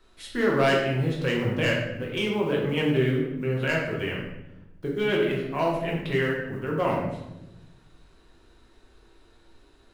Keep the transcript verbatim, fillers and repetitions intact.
Shakespeare writes in his statement that the evil that men do lives after them. The good is often carried with their bones.